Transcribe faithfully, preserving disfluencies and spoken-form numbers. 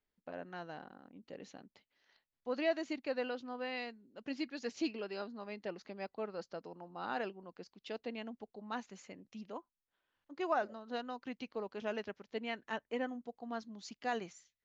para nada interesante. Podría decir que de los nove, a principios de siglo, digamos, noventa, los que me acuerdo, hasta Don Omar, alguno que escuchó, tenían un poco más de sentido. Aunque igual, no, o sea, no critico lo que es la letra, pero tenían, a- eran un poco más musicales.